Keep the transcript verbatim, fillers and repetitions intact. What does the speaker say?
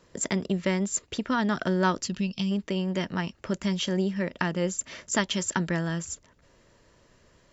and events, people are not allowed to bring anything that might potentially hurt others, such as umbrellas.